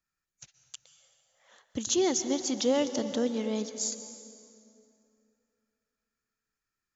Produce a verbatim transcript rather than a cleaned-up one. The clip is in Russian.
Причина смерти Джерард Антони Редис.